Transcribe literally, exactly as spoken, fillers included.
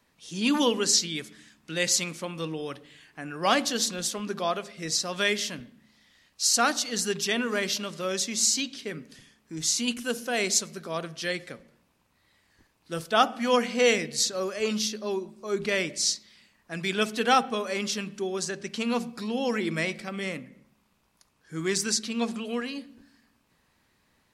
he will receive blessing from the Lord and righteousness from the God of his salvation. Such is the generation of those who seek him, who seek the face of the God of Jacob. Lift up your heads, O, ancient, o, o gates, and be lifted up, O ancient doors, that the King of glory may come in. Who is this King of glory?